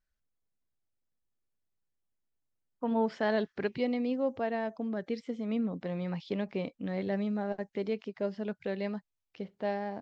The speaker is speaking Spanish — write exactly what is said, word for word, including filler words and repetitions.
Como usar al propio enemigo para combatirse a sí mismo, pero me imagino que no es la misma bacteria que causa los problemas que está